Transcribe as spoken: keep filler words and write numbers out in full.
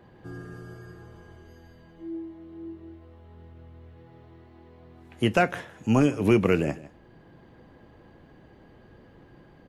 Итак, мы выбрали